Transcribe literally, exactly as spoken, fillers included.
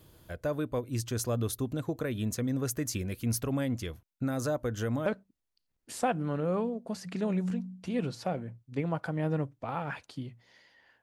та випав із числа доступних українцям інвестиційних інструментів. На запит же має... Sabe, mano, eu consegui ler um livro inteiro, sabe? Dei uma caminhada no parque,